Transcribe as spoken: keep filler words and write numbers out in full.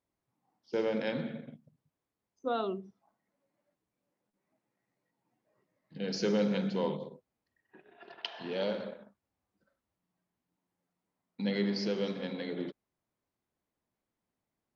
seven and twelve. Yeah, seven and twelve. Yeah. Negative seven and negative